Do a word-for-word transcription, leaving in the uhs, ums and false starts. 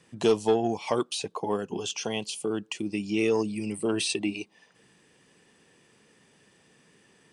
Gaveau harpsichord was transferred to the Yale University.